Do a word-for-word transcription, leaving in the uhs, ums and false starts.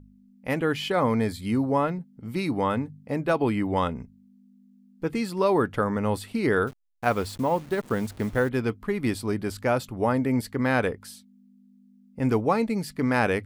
and are shown as U one, V one, and W one. But these lower terminals here have a small difference compared to the previously discussed winding schematics. In the winding schematic,